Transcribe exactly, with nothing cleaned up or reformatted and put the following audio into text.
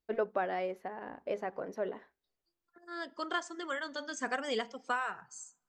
solo para esa, esa consola. Ah, con razón demoraron tanto en sacarme de Last of Us.